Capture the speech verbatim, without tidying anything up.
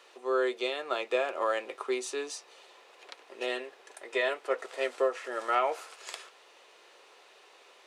over again like that, or in the creases. And then again, put the paintbrush in your mouth.